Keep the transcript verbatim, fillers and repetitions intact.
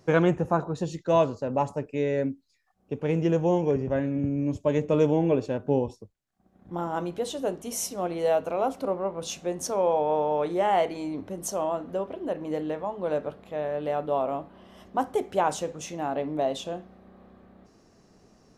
veramente fare qualsiasi cosa, cioè basta che, che prendi le vongole, ti fai uno spaghetto alle vongole, sei a posto. Ma mi piace tantissimo l'idea, tra l'altro proprio ci pensavo ieri, penso devo prendermi delle vongole perché le adoro. Ma a te piace cucinare invece?